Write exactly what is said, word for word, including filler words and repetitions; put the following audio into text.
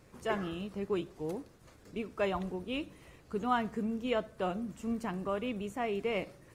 입장이 되고 있고, 미국과 영국이 그동안 금기였던 중장거리 미사일의